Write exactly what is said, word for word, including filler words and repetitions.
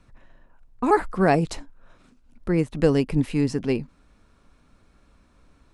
"Arkwright," breathed Billy confusedly.